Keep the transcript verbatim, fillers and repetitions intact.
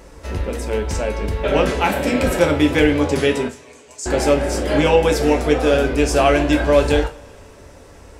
That's very exciting. Well, I think it's going to be very motivating because we always work with uh, this R and D project.